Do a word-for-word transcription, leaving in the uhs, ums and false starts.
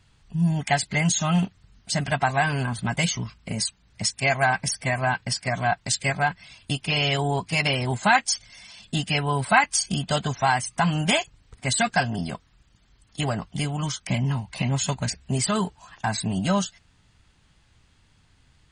que els plens són, sempre parlen els mateixos, és esquerra, esquerra, esquerra, esquerra, i que, ho, que bé ho faig, i que ho faig, i tot ho fas tan bé que sóc el millor. I bueno, diu-los que no, que no sóc, ni sou els millors,